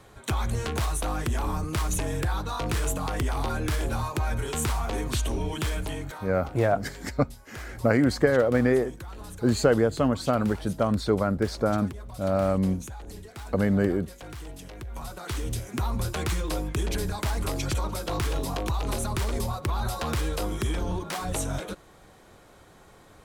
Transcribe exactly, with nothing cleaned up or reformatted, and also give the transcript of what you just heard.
Так не постоянно, все рядом не стояли. Давай представим, что нет никого. Yeah. Yeah. No, he was scary. I mean, it, as you say, we had so much sound of Richard Dunn, Sylvain Distin. Um, I mean, the. It,